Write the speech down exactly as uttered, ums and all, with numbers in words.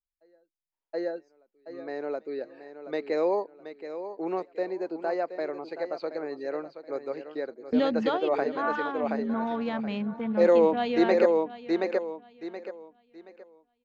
menos la tuya. Me quedó, me quedó unos tenis de tu talla, pero no sé qué pasó, que me vinieron los dos izquierdos. Los dos izquierdos. No, obviamente no. Pero dime que, dime que, dime que, dime que